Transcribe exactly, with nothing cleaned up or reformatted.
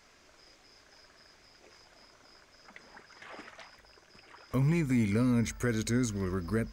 Only the large predators will regret